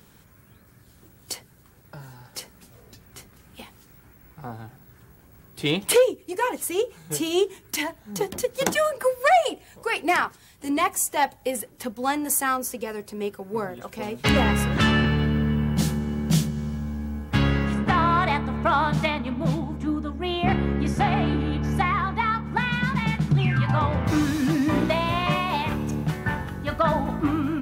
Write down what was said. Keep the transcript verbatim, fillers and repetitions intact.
T. Uh, t, t, t, yeah. Uh, T? T! You got it, see? T, t, t, t. You're doing great! Great. Now, the next step is to blend the sounds together to make a word, okay? Yes. You start at the front and you move to the rear. You say each sound out loud and clear. You go, mm, that. You go, mm.